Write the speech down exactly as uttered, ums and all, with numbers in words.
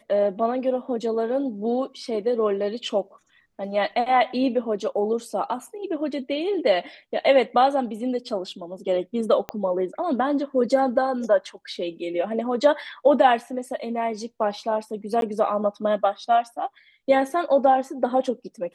e, bana göre hocaların bu şeyde rolleri çok. Hani yani eğer iyi bir hoca olursa, aslında iyi bir hoca değil de ya evet bazen bizim de çalışmamız gerek, biz de okumalıyız ama bence hocadan da çok şey geliyor. Hani hoca o dersi mesela enerjik başlarsa, güzel güzel anlatmaya başlarsa yani sen o dersi daha çok gitmek